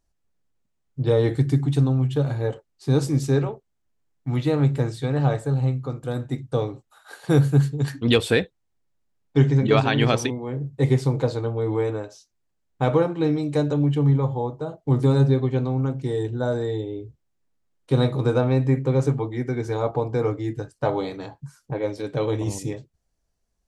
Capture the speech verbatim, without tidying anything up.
Ya, yo que estoy escuchando mucho, a ver, siendo sincero, muchas de mis canciones a veces las he encontrado en TikTok. Yo sé, Pero es que son llevas canciones que años son muy así. buenas. Es que son canciones muy buenas. Ah, por ejemplo, a mí me encanta mucho Milo J. Últimamente estoy escuchando una que es la de... que la encontré también en TikTok hace poquito, que se llama Ponte Loquita. Está buena. La canción está Oh. buenísima.